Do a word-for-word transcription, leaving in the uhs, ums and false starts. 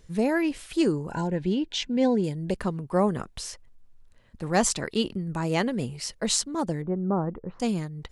Very few out of each million become grown-ups. The rest are eaten by enemies or smothered in mud or sand.